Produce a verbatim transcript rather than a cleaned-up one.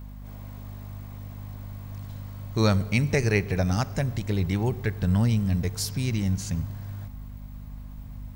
who am integrated and authentically devoted to knowing and experiencing